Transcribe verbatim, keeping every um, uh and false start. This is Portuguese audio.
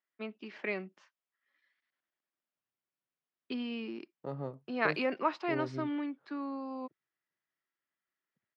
muito diferente. E, Aham. yeah, Pois, e eu lá está, eu não sou imagino. muito